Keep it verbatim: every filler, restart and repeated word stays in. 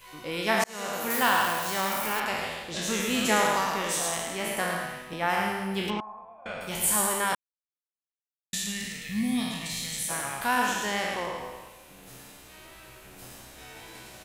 Ja się wlażę, żeby widział papież, że jestem, ja nie byłam, ja cały na... Modlić się za każdego